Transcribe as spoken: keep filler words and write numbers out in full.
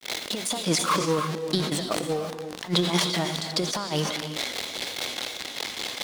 He had set his cruel either or, and left her to decide.